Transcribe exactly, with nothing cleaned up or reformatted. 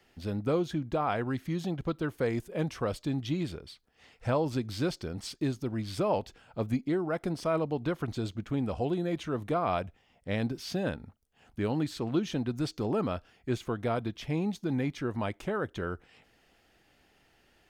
and those who die refusing to put their faith and trust in Jesus. Hell's existence is the result of the irreconcilable differences between the holy nature of God and sin. The only solution to this dilemma is for God to change the nature of my character